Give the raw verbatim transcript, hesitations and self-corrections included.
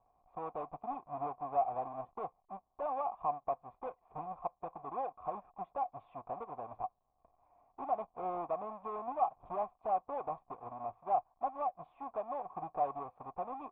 相対的に利力が上がりまして、一旦は反発してせんはっぴゃくドルを回復したいっしゅうかんでございました。今ね、えー、画面上には冷やしチャートを出しておりますが、まずはいっしゅうかんの振り返りをするために